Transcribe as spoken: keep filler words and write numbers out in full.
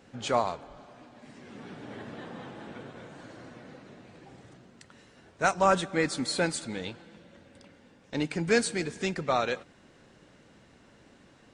job. That logic made some sense to me, and he convinced me to think about it